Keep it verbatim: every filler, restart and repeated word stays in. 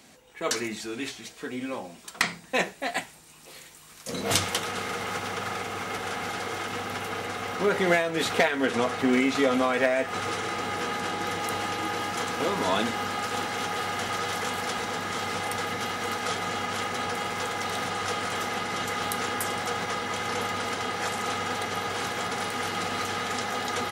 Trouble is, the list is pretty long. Working around this camera is not too easy, I might add. Never mind.